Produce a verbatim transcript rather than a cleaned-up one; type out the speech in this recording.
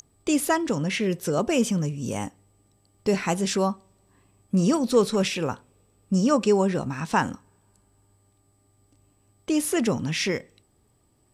第三种呢是责备性的语言，对孩子说，你又做错事了，你又给我惹麻烦了。第四种呢是